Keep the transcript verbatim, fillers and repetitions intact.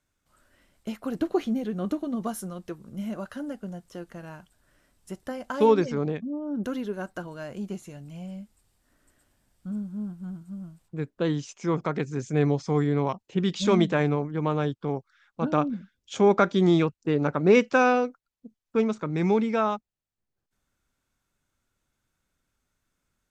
え、これどこひねるのどこ伸ばすのってね、分かんなくなっちゃうから、絶対ああいそううですね、よね。うん、ドリルがあった方がいいですよね。うんうんうん絶対必要不可欠ですね、もうそういうのは。手引きうん。書みたいのを読まないと、また、うん。消火器によって、なんかメーターといいますか、メモリが